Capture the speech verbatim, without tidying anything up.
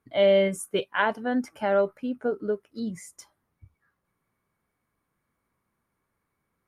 is the Advent carol People Look East.